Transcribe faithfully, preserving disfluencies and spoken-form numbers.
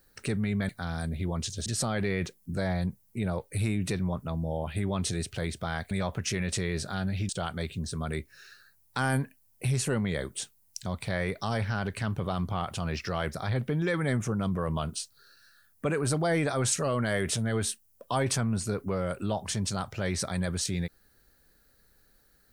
give me money, and he wanted to decided then, you know, he didn't want no more. He wanted his place back, the opportunities, and he'd start making some money. And he threw me out. Okay, I had a camper van parked on his drive that I had been living in for a number of months, but it was the way that I was thrown out, and there was items that were locked into that place that I never seen.